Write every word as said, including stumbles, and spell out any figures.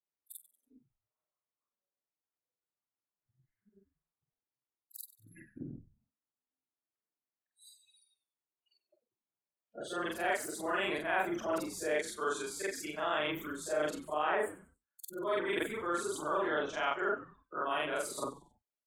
Our sermon text this morning is Matthew twenty-six, verses sixty-nine through seventy-five. We're going to read a few verses from earlier in the chapter to remind us of some